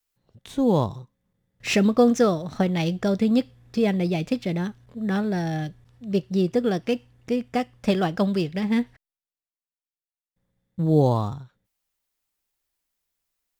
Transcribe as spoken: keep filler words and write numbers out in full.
做 什么工作? Hồi nãy câu thứ nhất Thúy Anh đã giải thích rồi đó. Đó là việc gì, tức là cái cái các thể loại công việc đó ha. 我